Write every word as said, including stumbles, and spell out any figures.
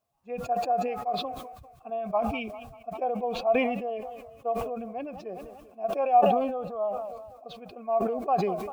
જે ચર્ચા છે એ કરશું અને બાકી અત્યારે બહુ સારી રીતે ડૉક્ટરોની મહેનત છે અને અત્યારે આપ જોઈ રહ્યો છો હોસ્પિટલમાં આપણે ઊભા છે